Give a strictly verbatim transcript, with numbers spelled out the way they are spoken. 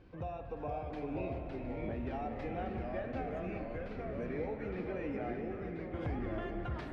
ਦਾ ਤਬਾਹ ਨਹੀਂ ਮੈਂ ਯਾਰ ਜਿਨ੍ਹਾਂ ਨੂੰ ਕਹਿੰਦਾ ਸੀ ਮੇਰੇ ਉਹ ਵੀ ਨਿਕਲੇ ਯਾਰ